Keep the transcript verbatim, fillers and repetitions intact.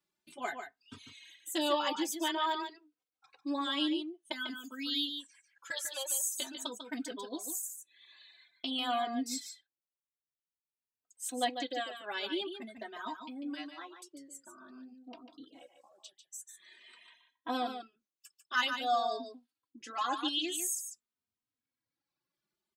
before. So, so I just, I just went online, found free Christmas stencil printables, and selected a variety and printed them out, and my light is gone wonky. I apologize. Um, I will draw these